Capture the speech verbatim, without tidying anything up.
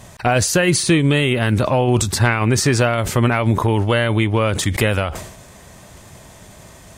Uh, Say Sue Me and Old Town. This is uh, from an album called Where We Were Together.